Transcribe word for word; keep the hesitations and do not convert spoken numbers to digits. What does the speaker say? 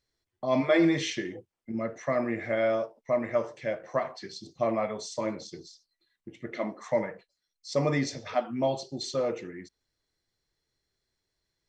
Our main issue in my primary, hair, primary health care practice is pilonidal sinuses, which become chronic. Some of these have had multiple surgeries.